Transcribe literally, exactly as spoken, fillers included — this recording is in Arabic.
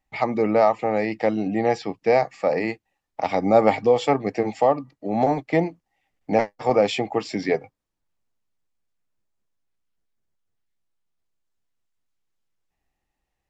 الحمد لله عرفنا انا ايه كان ليه ناس وبتاع فايه. اخدناها ب حداشر ميتين فرد، وممكن ناخد عشرين كرسي زياده.